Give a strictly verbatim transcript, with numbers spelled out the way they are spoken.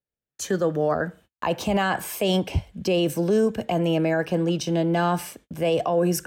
to the war. I cannot thank Dave Loop and the American Legion enough. They always